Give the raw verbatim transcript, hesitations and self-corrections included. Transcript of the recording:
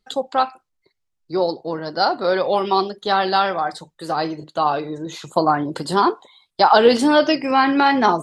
toprak yol orada. Böyle ormanlık yerler var. Çok güzel, gidip dağ yürüyüşü falan yapacaksın. Ya aracına da güvenmen lazım.